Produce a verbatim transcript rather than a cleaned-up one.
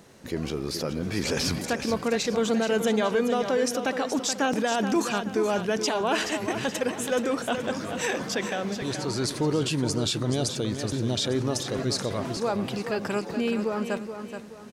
Wiem, że dostanę bilet. W takim okresie bożonarodzeniowym, no to jest to taka uczta dla ducha, była dla ciała, a teraz dla ducha. Czekamy. Jest to zespół rodzimy z naszego miasta i to nasza jednostka wojskowa. Byłam kilkakrotnie i byłam za...